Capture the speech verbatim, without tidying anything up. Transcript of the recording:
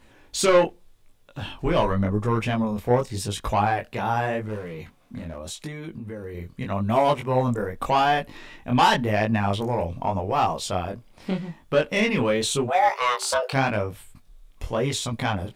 So we all remember George Hamilton the Fourth. He's this quiet guy, very, you know, astute and very, you know, knowledgeable and very quiet. And my dad now is a little on the wild side. But anyway, so we're at some kind of place, some kind of